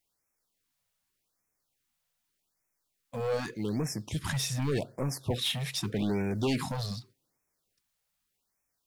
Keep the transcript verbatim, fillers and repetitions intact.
Ouais, mais moi, c'est plus précisément, il y a un sportif qui s'appelle euh, Derrick Rose.